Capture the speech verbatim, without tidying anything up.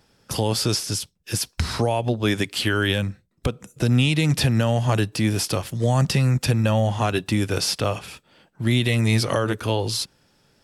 Closest is, is probably the Curian. But the needing to know how to do this stuff, wanting to know how to do this stuff, reading these articles,